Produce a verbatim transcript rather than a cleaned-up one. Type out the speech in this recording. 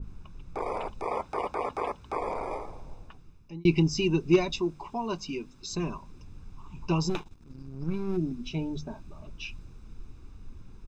And you can see that the actual quality of the sound doesn't really change that much